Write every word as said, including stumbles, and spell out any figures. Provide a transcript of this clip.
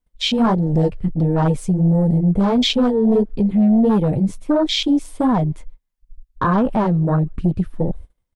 She had looked at the rising moon, and then she had looked in her mirror, and still she said, "I am more beautiful."